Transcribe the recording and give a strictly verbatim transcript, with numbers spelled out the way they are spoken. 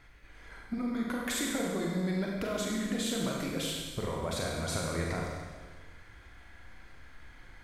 No me kaksihan voimme mennä taas yhdessä, Matias, rouva Särmä sanoi ja tarttui.